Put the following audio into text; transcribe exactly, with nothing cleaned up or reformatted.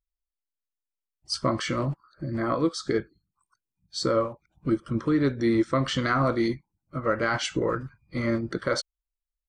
It's functional, and now it looks good. So we've completed the functionality of our dashboard and the custom